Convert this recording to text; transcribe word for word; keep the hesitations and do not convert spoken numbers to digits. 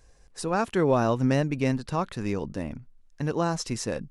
So after a while the man began to talk to the old dame, and at last he said,